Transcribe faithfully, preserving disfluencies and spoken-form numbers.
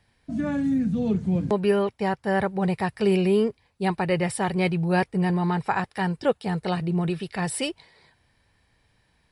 Mobil teater boneka keliling yang pada dasarnya dibuat dengan memanfaatkan truk yang telah dimodifikasi